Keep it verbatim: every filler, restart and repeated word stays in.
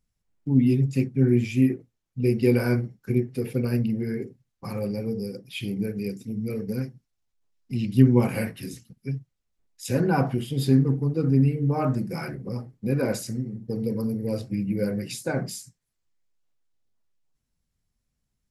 Bu yeni teknolojiyle gelen kripto falan gibi paralara da şeylerle yatırımlara da ilgim var herkes gibi. Sen ne yapıyorsun? Senin o konuda deneyim vardı galiba. Ne dersin? Bu konuda bana biraz bilgi vermek ister misin?